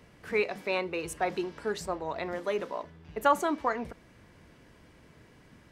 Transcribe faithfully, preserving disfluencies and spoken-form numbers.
create a fan base by being personable and relatable. It's also important for